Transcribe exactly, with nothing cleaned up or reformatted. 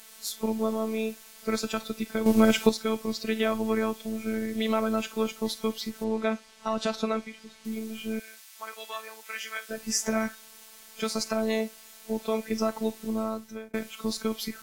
s problémami, ktoré sa často týkajú možno školského prostredia, hovoria o tom, že my máme na škole školského psychológa, ale často nám píšu s tým, že majú obavy alebo prežívajú taký strach, čo sa stane potom, keď zaklopú na dvere školského psychológa.